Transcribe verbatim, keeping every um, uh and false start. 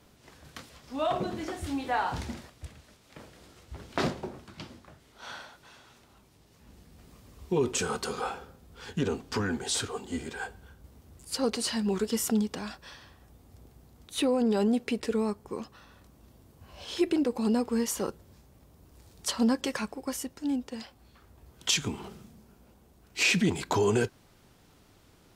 부원군 뜨셨습니다. 어쩌다가 이런 불미스러운 일에. 저도 잘 모르겠습니다. 좋은 연잎이 들어왔고 희빈도 권하고 해서 전학께 갖고 갔을 뿐인데. 지금 희빈이 권해?